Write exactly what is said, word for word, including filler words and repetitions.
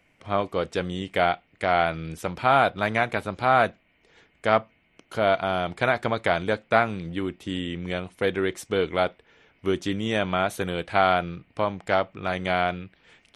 เฮาก็จะมีการสัมภาษณ์รายงานการสัมภาษณ์กับคณะกรรมการเลือกตั้งอยู่ที่เมืองเฟรเดริกส์เบิร์กรัฐเวอร์จิเนียมาเสนอทานพร้อมกับรายงาน